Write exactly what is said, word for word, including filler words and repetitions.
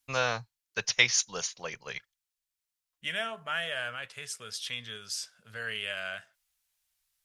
the the taste list lately? You know, my uh, my taste list changes very uh